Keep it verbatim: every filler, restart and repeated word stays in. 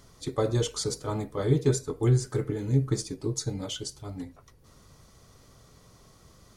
и поддержка со стороны правительства были закреплены в Конституции нашей страны.